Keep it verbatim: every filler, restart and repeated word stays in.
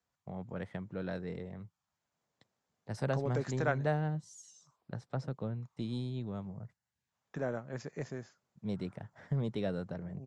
como por ejemplo la de las horas Como te más extraño. lindas las paso contigo, amor. Claro, ese, ese es. Mítica, mítica totalmente.